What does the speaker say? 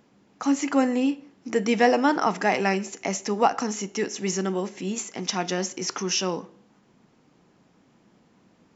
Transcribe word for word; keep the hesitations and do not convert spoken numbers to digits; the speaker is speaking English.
Consequently, the development of guidelines as to what constitutes reasonable fees and charges is crucial